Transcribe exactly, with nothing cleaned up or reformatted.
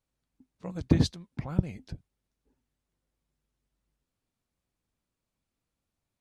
From a distant planet?